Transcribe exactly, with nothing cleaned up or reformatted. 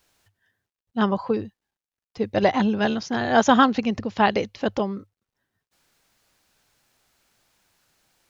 när han var sju. Typ, eller elva eller något sånt här. Alltså han fick inte gå färdigt för att de